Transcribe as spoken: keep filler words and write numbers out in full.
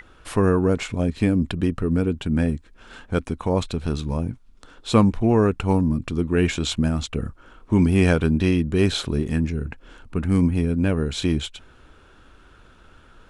for a wretch like him to be permitted to make, at the cost of his life, some poor atonement to the gracious Master, whom he had indeed basely injured, but whom he had never ceased